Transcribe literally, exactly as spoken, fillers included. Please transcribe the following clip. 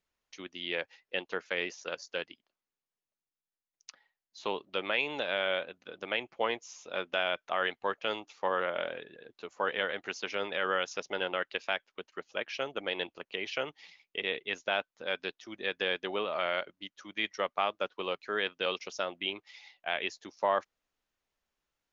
to the uh, interface uh, studied. So the main uh, the, the main points uh, that are important for uh, to, for error imprecision, error assessment, and artifact with reflection, the main implication is that uh, the two uh, the, there will uh, be two D dropout that will occur if the ultrasound beam uh, is too far